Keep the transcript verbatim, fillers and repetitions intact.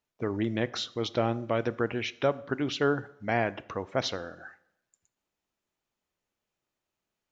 The remix was done by the British dub producer Mad Professor.